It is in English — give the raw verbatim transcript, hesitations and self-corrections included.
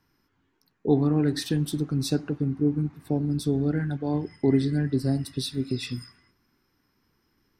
Overall extends to the concept of improving performance over and above original design specification.